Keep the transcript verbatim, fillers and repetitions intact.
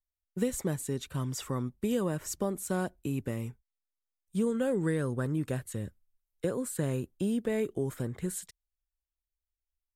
This message comes from B O F sponsor eBay. You'll know real when you get it. It'll say eBay Authenticity.